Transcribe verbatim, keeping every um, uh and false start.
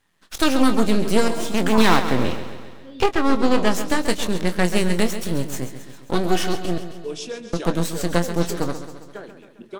Что же мы будем делать с ягнятами? Этого было достаточно для хозяина гостиницы. Он вышел им под усы господского